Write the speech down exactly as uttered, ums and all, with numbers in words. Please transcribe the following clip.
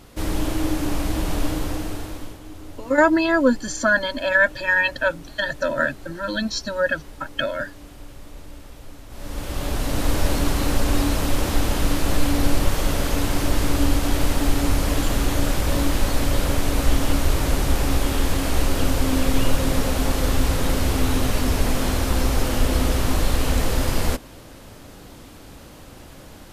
Boromir was the son and heir apparent of Denethor, the ruling steward of Gondor.